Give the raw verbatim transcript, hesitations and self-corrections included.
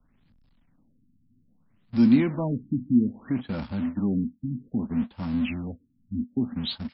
The nearby city of Krita had grown twofold in Tangier, importance had